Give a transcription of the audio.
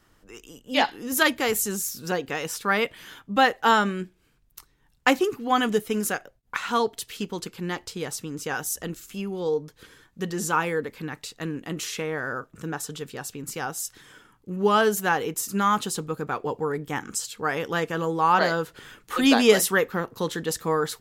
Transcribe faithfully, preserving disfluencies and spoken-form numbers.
yeah, zeitgeist is zeitgeist, right? But um, I think one of the things that helped people to connect to Yes Means Yes and fueled the desire to connect and, and share the message of Yes Means Yes was that it's not just a book about what we're against, right? Like in a lot right. of previous exactly. rape culture discourse,